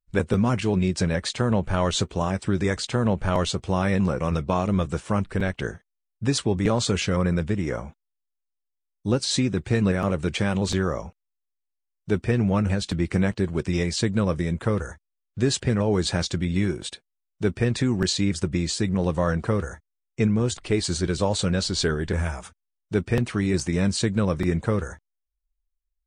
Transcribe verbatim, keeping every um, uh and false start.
that the module needs an external power supply through the external power supply inlet on the bottom of the front connector. This will be also shown in the video. Let's see the pin layout of the channel zero. The pin one has to be connected with the A signal of the encoder. This pin always has to be used. The pin two receives the B signal of our encoder. In most cases it is also necessary to have. The pin three is the N signal of the encoder.